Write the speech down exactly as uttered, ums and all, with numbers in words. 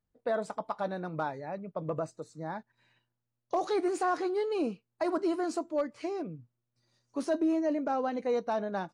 pero sa kapakanan ng bayan, yung pambabastos niya, okay din sa akin yun eh. I would even support him. Kung sabihin halimbawa ni Cayetano na,